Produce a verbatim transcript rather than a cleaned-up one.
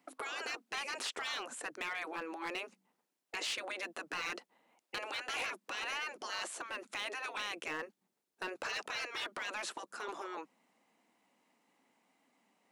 "I've grown up big and strong," said Mary one morning, as she weeded the bed, "and when they have budded and blossomed and faded away again, then Papa and my brothers will come home."